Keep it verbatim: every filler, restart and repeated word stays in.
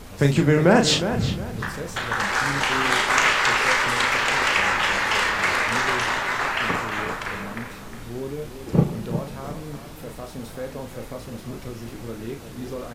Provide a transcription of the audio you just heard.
Thank you very much. Und dort haben Verfassungsväter und Verfassungsmütter sich überlegt, wie soll